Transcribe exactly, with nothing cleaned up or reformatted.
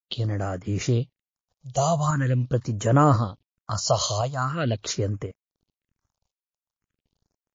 केनडादेशे दावानलं प्रति जनाः असहायाः लक्ष्यन्ते।